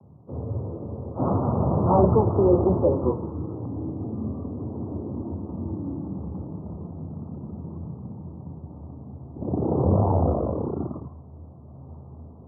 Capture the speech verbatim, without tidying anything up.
Article creation table.